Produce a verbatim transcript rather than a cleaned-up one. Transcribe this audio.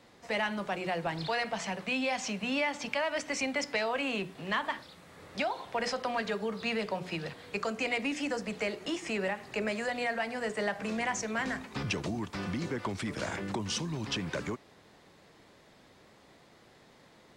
Esperando para ir al baño. Pueden pasar días y días y cada vez te sientes peor y nada. Yo, por eso tomo el yogur Vive con fibra, que contiene bífidos, vitel y fibra que me ayudan a ir al baño desde la primera semana. Yogur Vive con fibra, con solo ochenta y ocho...